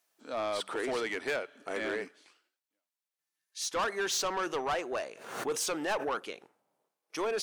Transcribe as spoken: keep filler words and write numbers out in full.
uh, before they get hit. I and, agree. Start your summer the right way with some networking. Join us